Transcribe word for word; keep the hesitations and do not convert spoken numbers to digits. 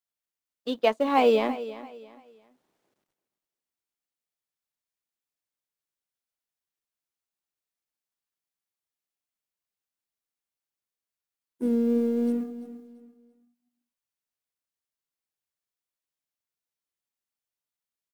¿Y qué haces a ella? Mm,